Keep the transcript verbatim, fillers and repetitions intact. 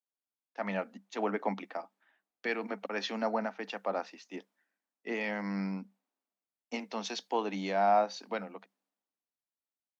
Caminar se vuelve complicado, pero me pareció una buena fecha para asistir. Em, entonces podrías, bueno, lo que